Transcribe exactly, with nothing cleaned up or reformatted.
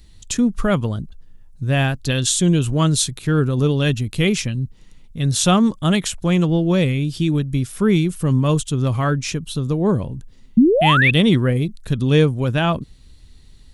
too prevalent that as soon as one secured a little education, in some unexplainable way he would be free from most of the hardships of the world, and at any rate could live without